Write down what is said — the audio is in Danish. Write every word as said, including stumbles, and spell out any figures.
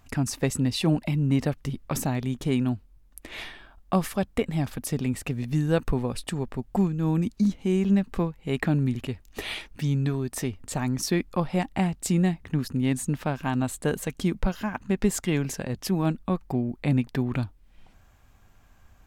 Hans fascination er netop det at sejle i kano. Og fra den her fortælling skal vi videre på vores tur på Gudnåne i hælene på Hakon Milke. Vi er nået til Tange og her er Tina Knudsen Jensen fra Randers Stadsarkiv parat med beskrivelser af turen og gode anekdoter.